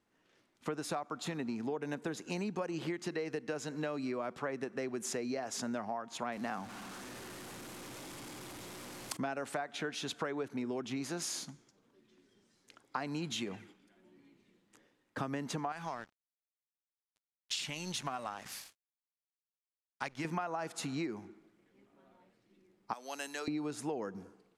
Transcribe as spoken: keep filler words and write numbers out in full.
for this opportunity, Lord. And if there's anybody here today that doesn't know you, I pray that they would say yes in their hearts right now. Matter of fact, church, just pray with me. Lord Jesus, I need you. Come into my heart. Change my life. I give my life to you. I want to know you as Lord.